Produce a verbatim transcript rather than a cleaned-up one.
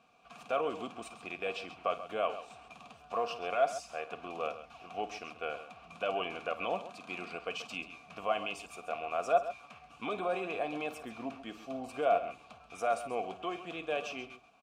Второй выпуск передачи «Багаус». В прошлый раз, а это было, в общем-то, довольно давно, теперь уже почти два месяца тому назад, мы говорили о немецкой группе Fool's Garden. За основу той передачи